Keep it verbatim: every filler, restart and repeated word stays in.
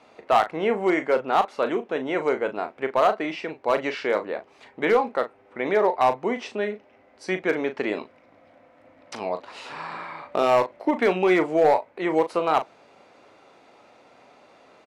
Так, невыгодно, абсолютно невыгодно. Препараты ищем подешевле. Берем, как, к примеру, обычный циперметрин. Вот. Купим мы его, его цена